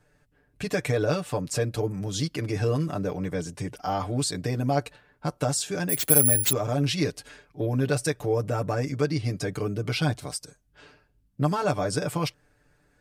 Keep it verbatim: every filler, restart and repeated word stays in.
Peter Keller vom Zentrum Musik im Gehirn an der Universität Aarhus in Dänemark hat das für ein Experiment so arrangiert, ohne dass der Chor dabei über die Hintergründe Bescheid wusste. Normalerweise erforscht